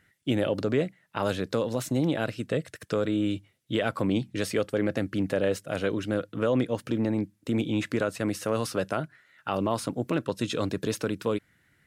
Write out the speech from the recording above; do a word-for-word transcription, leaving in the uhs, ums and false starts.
iné obdobie, ale že to vlastne nie je architekt, ktorý je ako my, že si otvoríme ten Pinterest a že už sme veľmi ovplyvnení tými inšpiráciami z celého sveta, ale mal som úplne pocit, že on tie priestory tvorí